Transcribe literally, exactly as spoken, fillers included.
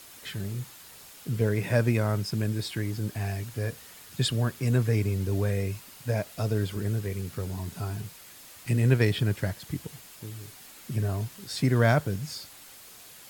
very heavy on some industries and ag that just weren't innovating the way that others were innovating for a long time. And innovation attracts people. Mm-hmm. You know, Cedar Rapids